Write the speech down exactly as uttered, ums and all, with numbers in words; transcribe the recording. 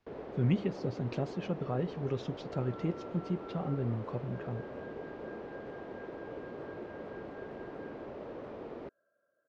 Für mich ist das ein klassischer Bereich, wo das Subsidiaritätsprinzip zur Anwendung kommen kann.